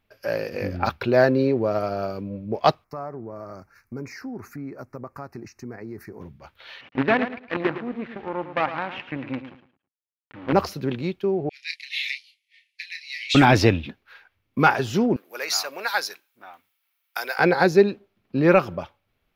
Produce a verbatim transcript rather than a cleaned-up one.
عقلاني ومؤطر ومنشور في الطبقات الاجتماعية في أوروبا. لذلك اليهودي في أوروبا عاش في الجيتو. نقصد بالجيتو هو ذاك الحي الذي يعيش منعزل، معزول وليس نعم. منعزل. نعم. أنا أنعزل لرغبة،